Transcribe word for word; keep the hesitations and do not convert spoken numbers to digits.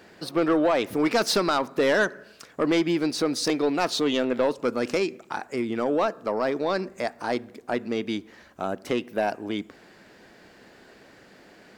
husband or wife. And we got some out there, or maybe even some single, not so young adults, but like, hey, I, you know what? The right one, I'd, I'd maybe uh, take that leap.